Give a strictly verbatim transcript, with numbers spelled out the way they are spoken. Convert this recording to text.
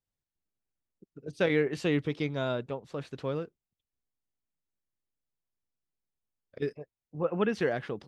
So you're so you're picking uh don't flush the toilet? It, what what is your actual